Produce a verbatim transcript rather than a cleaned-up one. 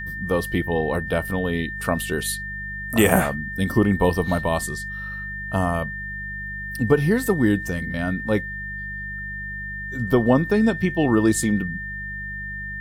those people are definitely Trumpsters. Yeah. Um, including both of my bosses. Uh, but here's the weird thing, man. Like, the one thing that people really seem to